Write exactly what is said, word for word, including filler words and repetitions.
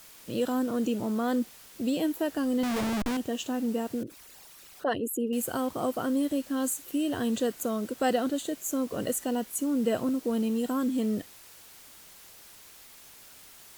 Im Iran und im Oman wie im vergangenen Jahr weiter steigen werden. Raisi wies auch auf Amerikas Fehleinschätzung bei der Unterstützung und Eskalation der Unruhen im Iran hin.